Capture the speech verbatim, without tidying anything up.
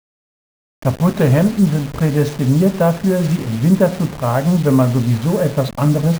Kaputte Hemden sind prädestiniert dafür, sie im Winter zu tragen, wenn man sowieso etwas anderes